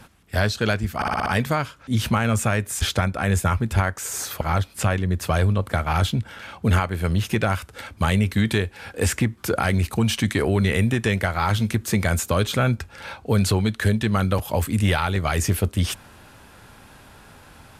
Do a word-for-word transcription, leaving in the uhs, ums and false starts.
Ja, ist relativ einfach. Ich meinerseits stand eines Nachmittags vor Garagenzeile mit zweihundert Garagen und habe für mich gedacht, meine Güte, es gibt eigentlich Grundstücke ohne Ende, denn Garagen gibt es in ganz Deutschland und somit könnte man doch auf ideale Weise verdichten.